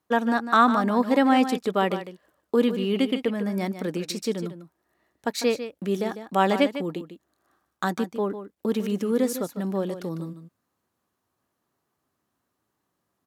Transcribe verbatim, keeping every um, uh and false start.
വളർന്ന ആ മനോഹരമായ ചുറ്റുപാടിൽ ഒരു വീട് കിട്ടുമെന്ന് ഞാൻ പ്രതീക്ഷിച്ചിരുന്നു. പക്ഷേ വില വളരെ കൂടി. അതിപ്പോൾ ഒരു വിദൂര സ്വപ്നം പോലെ തോന്നുന്നു.